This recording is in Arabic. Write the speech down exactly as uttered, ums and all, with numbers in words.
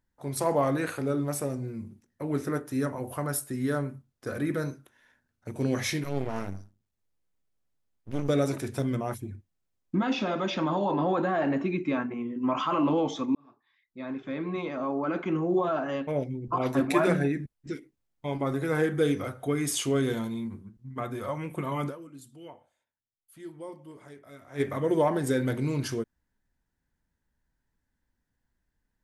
تكون صعبة عليه خلال مثلا أول ثلاث أيام أو خمس أيام تقريبا، هيكونوا وحشين أوي معانا. دول بقى لازم تهتم معاه فيهم. ماشي يا باشا، ما هو ما هو ده نتيجة يعني المرحلة اللي هو وصل لها، يعني فاهمني، ولكن هو آه، اه بعد صاحب كده وقال. هيبدأ اه بعد كده هيبدأ يبقى كويس شوية يعني. بعد أو ممكن أو بعد أول أسبوع في برضه هيبقى هيبقى برضه عامل زي المجنون شوية.